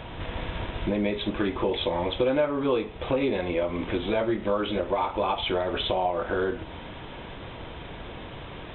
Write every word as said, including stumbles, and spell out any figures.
And they made some pretty cool songs, but I never really played any of them because every version of Rock Lobster I ever saw or heard